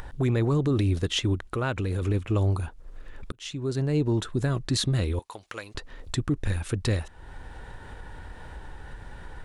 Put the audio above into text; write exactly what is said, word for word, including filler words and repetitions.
We may well believe that she would gladly have lived longer, but she was enabled without dismay or complaint to prepare for death.